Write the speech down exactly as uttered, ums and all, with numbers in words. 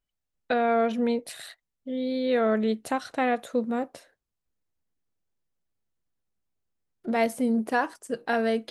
Euh, je mettrais euh, les tartes à la tomate. Bah, c'est une tarte avec